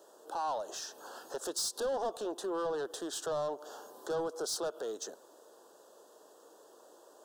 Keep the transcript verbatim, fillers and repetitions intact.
polish. If it's still hooking too early or too strong, go with the slip agent.